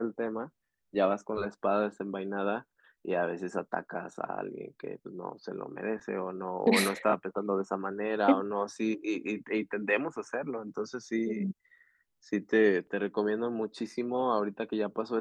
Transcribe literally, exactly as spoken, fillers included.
el tema, ya vas con la espada desenvainada y a veces atacas a alguien que pues, no se lo merece o no, o no estaba pensando de esa manera o no, sí, y, y, y tendemos a hacerlo. Entonces sí, sí te, te recomiendo muchísimo ahorita que ya pasó